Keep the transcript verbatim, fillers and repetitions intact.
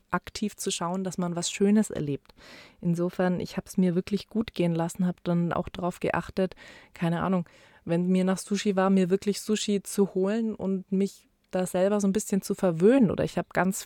aktiv zu schauen, dass man was Schönes erlebt. Insofern, ich habe es mir wirklich gut gehen lassen, habe dann auch darauf geachtet, keine Ahnung, wenn mir nach Sushi war, mir wirklich Sushi zu holen und mich da selber so ein bisschen zu verwöhnen. Oder ich habe ganz